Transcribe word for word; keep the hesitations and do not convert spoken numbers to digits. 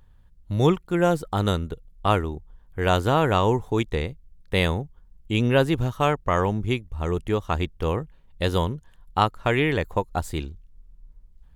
মুল্ক ৰাজ আনন্দ আৰু ৰাজা ৰাওৰ সৈতে তেওঁ ইংৰাজী ভাষাৰ প্ৰাৰম্ভিক ভাৰতীয় সাহিত্যৰ এজন আগশাৰীৰ লেখক আছিল।